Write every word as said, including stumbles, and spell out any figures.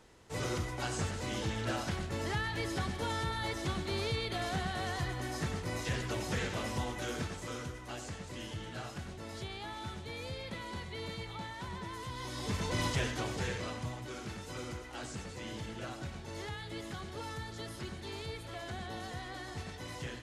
La vie sans toi est trop vide. Quel tempérament de feu à cette fille-là. J'ai envie de vivre. Quel tempérament de feu à cette fille-là. La nuit sans toi je suis triste.